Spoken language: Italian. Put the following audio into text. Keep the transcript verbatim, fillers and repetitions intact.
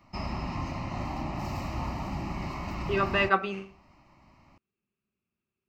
Sì, vabbè, capito.